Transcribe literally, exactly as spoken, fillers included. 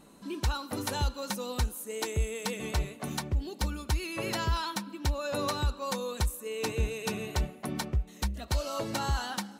Nimphamvu zakho zonse kumukhulupirira ndi moyo wako wonse takolopa